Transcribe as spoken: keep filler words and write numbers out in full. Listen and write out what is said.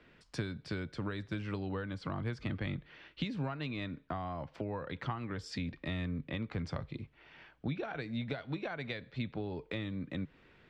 to to to raise digital awareness around his campaign. He's running in uh, for a Congress seat in in Kentucky. We got to you got we got to get people in in